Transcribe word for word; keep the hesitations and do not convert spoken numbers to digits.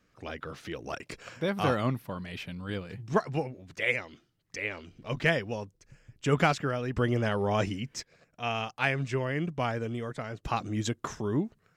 like or feel like. They have their uh, own formation, really. Right, well, damn, damn. Okay, well, Joe Coscarelli bringing that raw heat. Uh, I am joined by the New York Times pop music crew.